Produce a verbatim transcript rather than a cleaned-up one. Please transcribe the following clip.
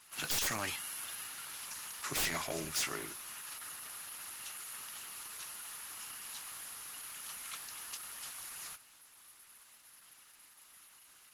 Let's try pushing a hole through.